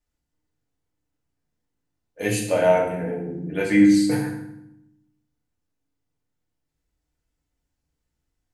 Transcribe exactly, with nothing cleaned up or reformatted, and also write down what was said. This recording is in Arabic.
قشطة يعني. لذيذ.